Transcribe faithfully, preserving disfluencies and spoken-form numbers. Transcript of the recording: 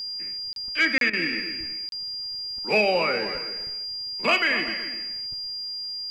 Iggy, Roy, Lemmy.